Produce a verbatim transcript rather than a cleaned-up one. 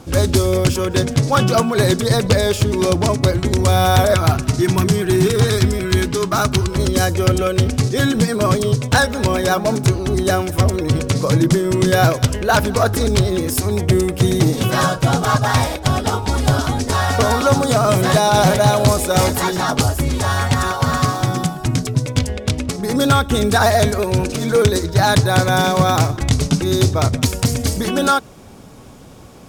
ẹjọ́ ṣọdẹ wọ́n jọ múlẹ̀ bí ẹgbẹ́ ṣù ọgbọ́n pẹ̀lú arẹwà ìmọ̀ mi rèé mi rèé tó bá kú ní àjọ lọ ní ilmi mọ̀ yín ẹgbìmọ̀ ya mọ́ tó ya ń fọ́n ní kọ́lí bí ń yá ọ láfi bọ́tì ní Sunduki. ìgbà ọ̀tọ̀ bàbá ẹ̀tọ́ ló mú yọ̀ǹda òun ló mú yọ̀ǹda ara wọn Saoty. bímí náà kì í dá ẹ lóhùn kí ló lè já dára wa. bímí náà.